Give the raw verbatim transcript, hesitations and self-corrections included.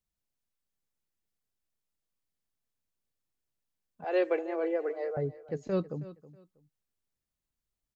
अरे बढ़िया बढ़िया बढ़िया भाई, कैसे हो तुम?